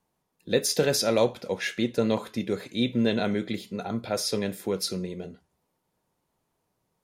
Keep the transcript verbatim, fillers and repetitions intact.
Letzteres erlaubt auch später noch die durch Ebenen ermöglichten Anpassungen vorzunehmen.